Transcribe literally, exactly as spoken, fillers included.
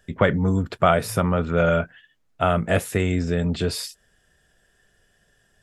quite moved by some of the um, essays and just